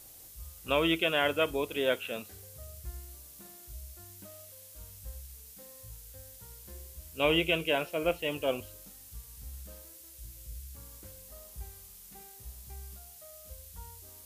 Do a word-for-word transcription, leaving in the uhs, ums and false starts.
Now you can add the both reactions. Now you can cancel the same terms.